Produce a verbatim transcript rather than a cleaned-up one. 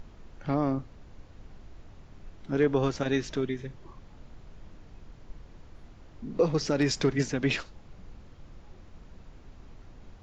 हाँ। अरे बहुत सारी स्टोरीज है। बहुत सारी स्टोरीज है अभी।